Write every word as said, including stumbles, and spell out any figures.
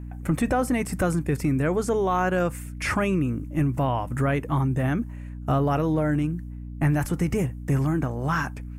From two thousand eight to two thousand fifteen, there was a lot of training involved, right, on them, a lot of learning, and that's what they did. They learned a lot.